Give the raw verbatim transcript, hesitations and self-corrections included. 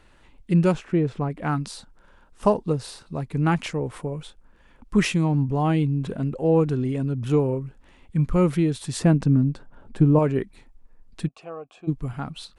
industrious like ants, thoughtless like a natural force, pushing on blind and orderly and absorbed, impervious to sentiment, to logic, to terror too perhaps.